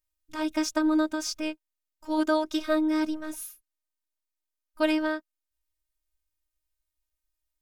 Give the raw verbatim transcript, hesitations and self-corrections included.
退化したものとして行動規範があります。これは